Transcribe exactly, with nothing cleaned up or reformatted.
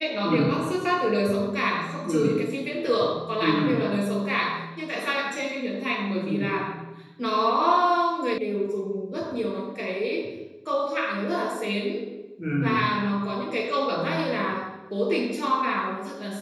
nó đều Ừm. mắc xuất phát từ đời sống cả, không trừ những Ừm. cái phim viễn tưởng, còn lại nó đều Ừm. là đời sống cả. Nhưng tại sao lại chê phim Trấn Thành? Bởi vì Ừm. là nó người đều dùng rất nhiều những cái câu thoại nó rất là xến, Ừm. và nó có những cái câu cảm giác như là cố tình cho vào nó thật là